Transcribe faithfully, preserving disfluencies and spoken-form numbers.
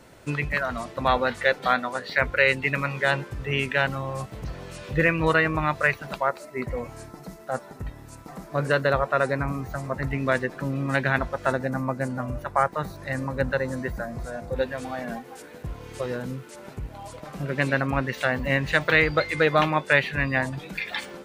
Hindi kayo ano, tumawad kahit paano kasi syempre hindi naman gan di gano hindi rin mura yung mga price ng sapatos dito. At magdadala ka talaga ng isang matinding budget kung naghahanap ka talaga ng magandang sapatos and maganda rin yung design. So yan, tulad ng mga yan. So yan, ang gaganda ng mga design and syempre iba-iba ang mga presyo na yan.